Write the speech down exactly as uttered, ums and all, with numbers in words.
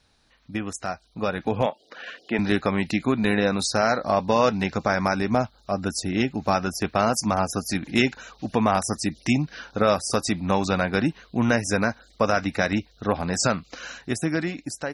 व्यवस्था गरेको हो। केन्द्रीय कमिटिको निर्णय अनुसार अब नेकपा एमालेमा अध्यक्ष एक, उपाध्यक्ष पाँच, महासचिव एक, उपमहासचिव तीन र सचिव नौ जना गरी उन्नाइस जना पदाधिकारी रहनेछन्। यसै गरी